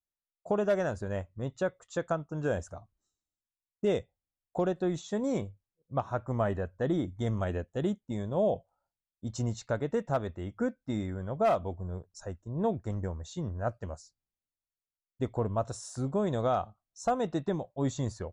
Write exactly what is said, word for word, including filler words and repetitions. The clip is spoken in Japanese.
これだけなんですよね。めちゃくちゃ簡単じゃないですか。で、これと一緒に、まあ、白米だったり、玄米だったりっていうのをいちにちかけて食べていくっていうのが僕の最近の減量飯になってます。で、これまたすごいのが、冷めてても美味しいんですよ。